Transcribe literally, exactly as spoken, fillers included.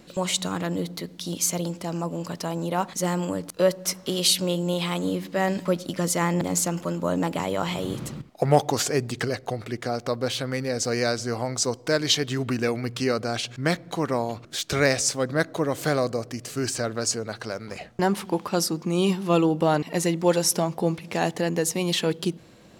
Mostanra nőttük ki szerintem magunkat annyira az elmúlt öt és még néhány évben, hogy igazán minden szempontból megállja a helyét. A Makosz egyik legkomplikáltabb eseménye, ez a jelző hangzott el, és egy jubileumi kiadás. Mekkora stressz, vagy mekkora feladat itt főszervezőnek lenni? Nem fogok hazudni, valóban ez egy borzasztóan komplikált rendezvény, és ahogy